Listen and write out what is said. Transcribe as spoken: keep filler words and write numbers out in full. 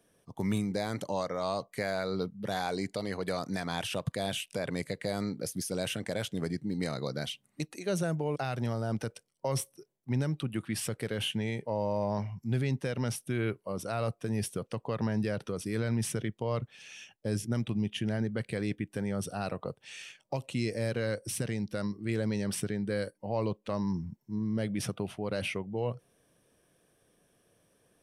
akkor mindent arra kell ráállítani, hogy a nem ársapkás termékeken ezt vissza lehessen keresni, vagy itt mi, mi a megoldás? Itt igazából árnyalnám, tehát azt mi nem tudjuk visszakeresni a növénytermesztő, az állattenyésztő, a takarmánygyártó, az élelmiszeripar, ez nem tud mit csinálni, be kell építeni az árakat. Aki erre szerintem, véleményem szerint, de hallottam megbízható forrásokból,